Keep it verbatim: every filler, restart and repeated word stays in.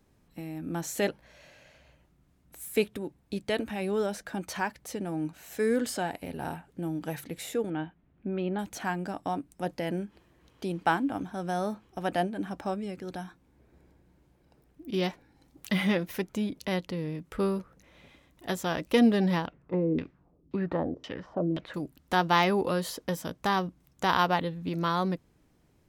øh, mig selv. Fik du i den periode også kontakt til nogle følelser eller nogle refleksioner, minder, tanker om, hvordan din barndom havde været, og hvordan den har påvirket dig? Ja, fordi at øh, på, altså gennem den her øh, uddannelse, som jeg tog, der var jo også, altså der, der arbejdede vi meget med